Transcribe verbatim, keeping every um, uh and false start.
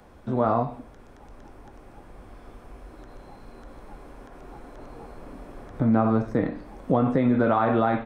as well. Another thing, one thing that I'd like